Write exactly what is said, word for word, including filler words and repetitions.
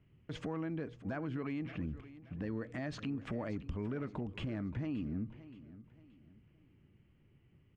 For Linda, that was really interesting. They were asking for a political campaign